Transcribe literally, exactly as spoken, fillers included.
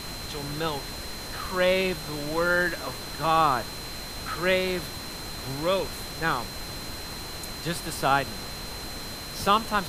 spiritual milk. Crave the Word of God. Crave growth. Now, just a side note. Sometimes